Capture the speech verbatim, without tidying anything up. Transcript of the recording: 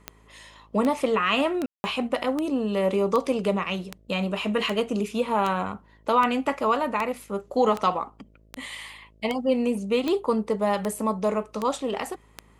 وانا في العام بحب قوي الرياضات الجماعية، يعني بحب الحاجات اللي فيها. طبعا انت كولد عارف الكورة طبعا. انا بالنسبة لي كنت ب... بس ما اتدربتهاش للأسف.